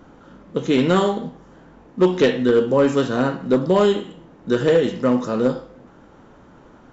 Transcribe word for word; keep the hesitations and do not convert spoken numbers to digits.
Okay, now look at the boy first. Huh? The boy, the hair is brown colour.